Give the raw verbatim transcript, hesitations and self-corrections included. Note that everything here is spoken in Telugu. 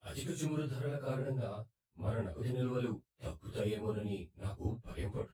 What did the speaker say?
అధిక చమురు ధరల కారణంగా మన నగదు నిల్వలు తగ్గుతాయేమోనని నాకు భయం పడుతుంది.